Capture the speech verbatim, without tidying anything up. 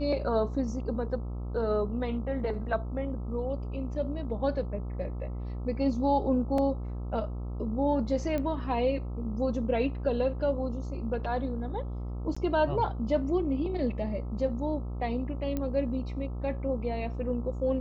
Physique मतलब mental development, growth, इन सब में बहुत इफेक्ट करता है। बिकॉज वो उनको uh, वो जैसे वो हाई वो जो ब्राइट कलर का वो जो बता रही हूँ ना मैं, उसके बाद हाँ ना जब वो नहीं मिलता है, जब वो टाइम टू टाइम अगर बीच में कट हो गया या फिर उनको फोन